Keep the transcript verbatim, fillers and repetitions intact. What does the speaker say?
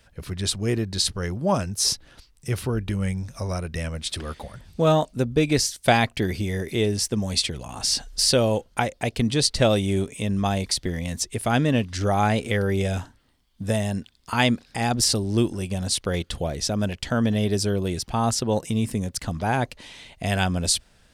If we just waited to spray once, if we're doing a lot of damage to our corn? Well, the biggest factor here is the moisture loss. So I, I can just tell you in my experience, if I'm in a dry area, then I'm absolutely going to spray twice. I'm going to terminate as early as possible anything that's come back, and I'm going to